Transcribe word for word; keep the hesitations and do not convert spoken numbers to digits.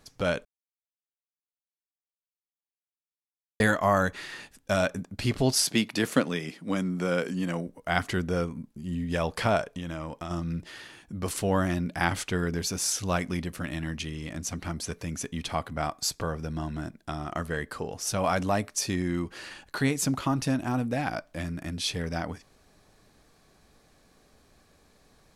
but there are uh, people speak differently when the, you know, after the, you yell cut, you know, um, before and after there's a slightly different energy. And sometimes the things that you talk about spur of the moment uh, are very cool. So I'd like to create some content out of that and, and share that with you.